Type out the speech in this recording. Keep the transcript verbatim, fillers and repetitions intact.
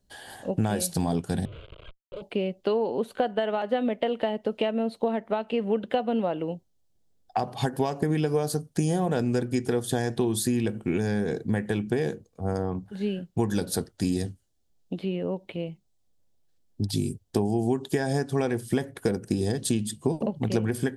ना ओके। इस्तेमाल करें। ओके, तो उसका दरवाजा मेटल का है तो क्या मैं उसको हटवा के वुड का बनवा लूं? आप हटवा के भी लगवा सकती हैं, और अंदर की तरफ चाहे तो उसी लक, मेटल पे जी। वुड लग सकती है। जी ओके। जी। तो वो वुड क्या है, थोड़ा रिफ्लेक्ट करती है चीज को, ओके। मतलब रिफ्लेक्ट